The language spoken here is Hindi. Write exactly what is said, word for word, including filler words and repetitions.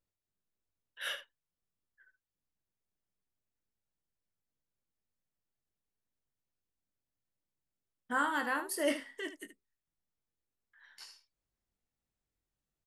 हाँ, आराम से।